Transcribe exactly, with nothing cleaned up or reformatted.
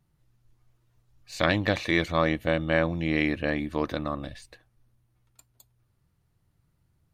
Sai'n gallu rhoi fe mewn i eiriau i fod yn onest.